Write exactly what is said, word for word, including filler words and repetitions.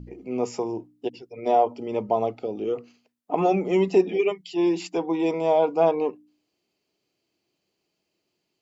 Nasıl yaşadım, ne yaptım yine bana kalıyor. Ama um- ümit ediyorum ki işte bu yeni yerde hani